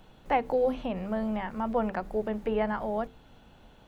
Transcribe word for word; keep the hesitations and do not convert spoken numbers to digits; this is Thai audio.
แต่กูเห็นมึงเนี่ยมาบ่นกับกูเป็นปีแล้วนะโอ๊ต